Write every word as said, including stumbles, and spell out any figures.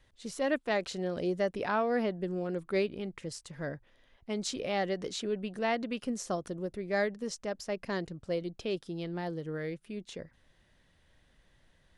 She said affectionately that the hour had been one of great interest to her, and she added that she would be glad to be consulted with regard to the steps I contemplated taking in my literary future.